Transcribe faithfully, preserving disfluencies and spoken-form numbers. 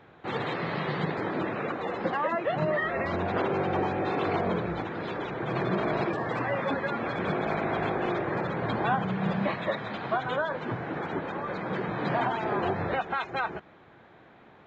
Mana?